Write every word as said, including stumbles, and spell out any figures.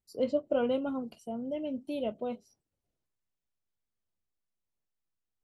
esos problemas, aunque sean de mentira, pues.